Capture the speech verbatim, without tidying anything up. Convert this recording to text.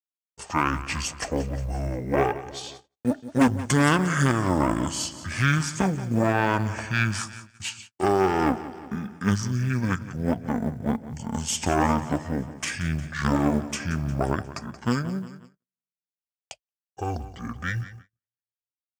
just told him who it was. Well, Dan Harris, he's the one, he's, uh, isn't he like what, what started the whole Team Joe, Team Mike thing? Oh, did he?